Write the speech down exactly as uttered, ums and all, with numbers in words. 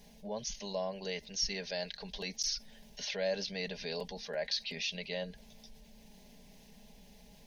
Once the long latency event completes, the thread is made available for execution again.